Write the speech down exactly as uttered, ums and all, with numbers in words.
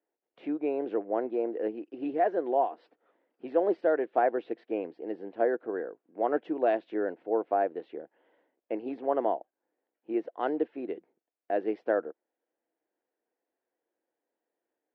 two games or one game. Uh, he, he hasn't lost. He's only started five or six games in his entire career, one or two last year and four or five this year, and he's won them all. He is undefeated as a starter.